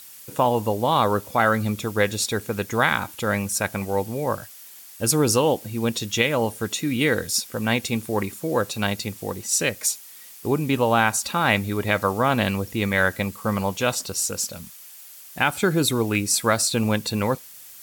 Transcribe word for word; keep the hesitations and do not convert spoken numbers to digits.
to follow the law requiring him to register for the draft during the Second World War. As a result, he went to jail for two years, from nineteen forty-four to nineteen forty-six. It wouldn't be the last time he would have a run-in with the American criminal justice system. After his release, Rustin went to North